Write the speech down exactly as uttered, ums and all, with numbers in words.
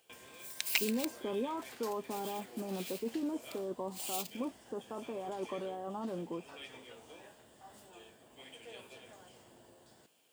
investor Jaak Soosaare meenutas esimest töökohta võrdsustabe järelkorjajana Rõngus.